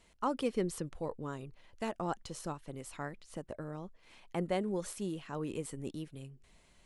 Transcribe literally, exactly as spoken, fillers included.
"I'll give him some port wine. That ought to soften his heart," said the Earl, "and then we'll see how he is in the evening."